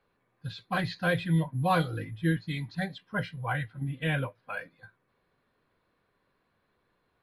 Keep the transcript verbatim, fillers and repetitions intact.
The space station rocked violently due to the intense pressure wave from the airlock failure.